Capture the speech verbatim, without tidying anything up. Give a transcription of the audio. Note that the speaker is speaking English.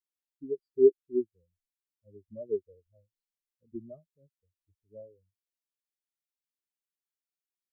He went straight to his room at his mother's old house, and did not breakfast with the Welwyn.